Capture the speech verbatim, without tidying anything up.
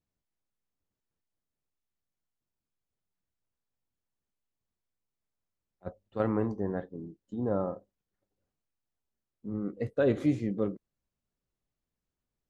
Actualmente en Argentina mm, está difícil porque